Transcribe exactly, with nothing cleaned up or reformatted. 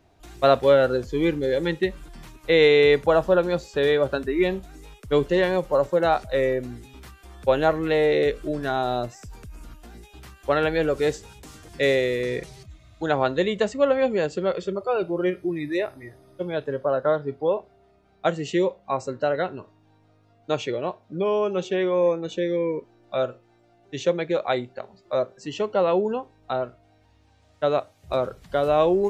para poder subirme, obviamente. Eh, por afuera, amigos, se ve bastante bien. Me gustaría, amigos, por afuera eh, ponerle unas... Ponerle, amigos, lo que es eh, unas banderitas. Igual, amigos, miren, se me, se me acaba de ocurrir una idea. Miren, yo me voy a trepar acá a ver si puedo. A ver si llego a saltar acá. No, no llego, ¿no? No, no llego, no llego. A ver, si yo me quedo... Ahí estamos. A ver, si yo cada uno... A ver, cada... A ver, cada uno...